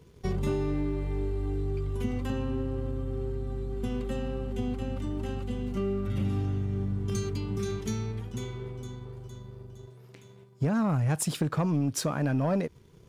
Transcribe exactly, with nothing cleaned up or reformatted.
Ja, herzlich willkommen zu einer neuen